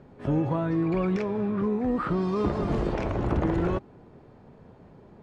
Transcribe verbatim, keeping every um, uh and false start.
腐坏我又如何？